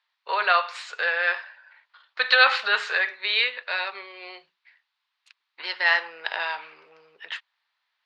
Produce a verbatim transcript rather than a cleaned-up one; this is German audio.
Urlaubsbedürfnis äh, irgendwie. Ähm, wir werden ähm,